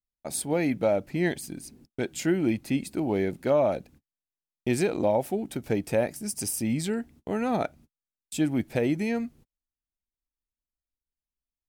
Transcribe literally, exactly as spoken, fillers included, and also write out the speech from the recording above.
not swayed by appearances, but truly teach the way of God. Is it lawful to pay taxes to Caesar or not? Should we pay them?